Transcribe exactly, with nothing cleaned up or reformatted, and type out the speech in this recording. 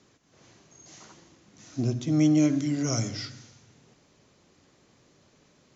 да ты меня обижаешь